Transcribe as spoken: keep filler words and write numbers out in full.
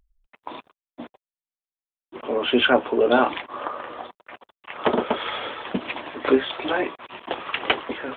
Well, she's trying to pull it out. This light.